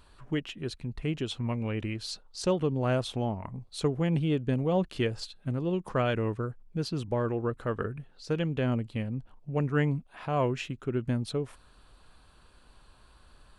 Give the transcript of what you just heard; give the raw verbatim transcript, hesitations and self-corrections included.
which is contagious among ladies, seldom lasts long, so when he had been well kissed and a little cried over, Missus Bartle recovered, set him down again, wondering how she could have been so